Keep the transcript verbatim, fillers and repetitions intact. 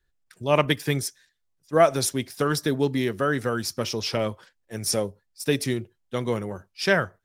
A lot of big things throughout this week. Thursday will be a very, very special show. And so stay tuned. Don't go anywhere. Share.